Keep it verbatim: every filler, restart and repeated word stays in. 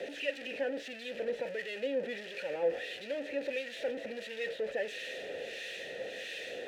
Não esqueça de clicar no sininho para não estar perdendo nenhum vídeo do canal. E não esqueça também de estar me seguindo nas redes sociais.